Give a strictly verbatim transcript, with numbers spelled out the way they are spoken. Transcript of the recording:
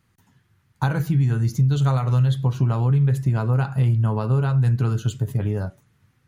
Ha recibido distintos galardones por su labor investigadora e innovadora dentro de su especialidad.